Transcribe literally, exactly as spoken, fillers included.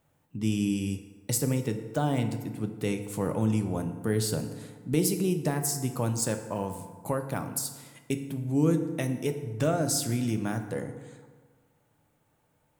the estimated time that it would take for only one person. Basically, that's the concept of core counts. It would and it does really matter.